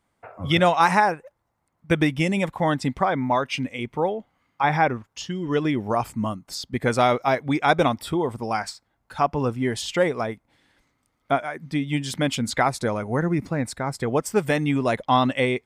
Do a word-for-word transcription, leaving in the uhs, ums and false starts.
Okay. You know, I had the beginning of quarantine, probably March and April. I had two really rough months because I, I we I've been on tour for the last couple of years straight. Like, uh, do you just mentioned Scottsdale? Like, where do we play in Scottsdale? What's the venue like on a